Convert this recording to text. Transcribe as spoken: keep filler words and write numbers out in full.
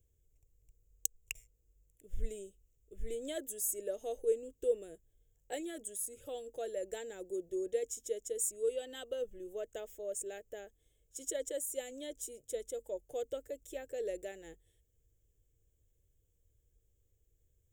Ŋli, ŋli nye du si le Xɔxɔe nutome. Enye du si xɔ ŋkɔ le Ghana godoo ɖe tsitsetse si woyɔna be ŋli Waterfalls la ta. Tsitsetse sia nye tsitsetse kɔkɔtɔ kekeake le Ghana.